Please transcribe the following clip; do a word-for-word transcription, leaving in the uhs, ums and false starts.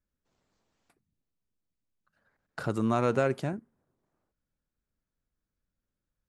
Kadınlara derken